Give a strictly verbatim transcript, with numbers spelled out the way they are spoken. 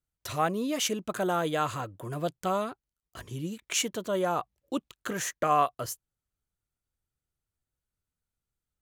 स्थानीयशिल्पकलायाः गुणवत्ता अनिरीक्षिततया उत्कृष्टा अस्ति।